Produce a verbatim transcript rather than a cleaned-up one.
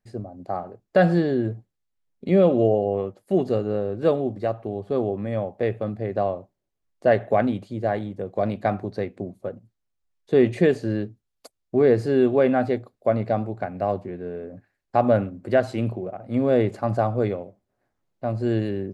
是蛮大的。但是因为我负责的任务比较多，所以我没有被分配到在管理替代役的管理干部这一部分，所以确实我也是为那些管理干部感到觉得他们比较辛苦啦，因为常常会有像是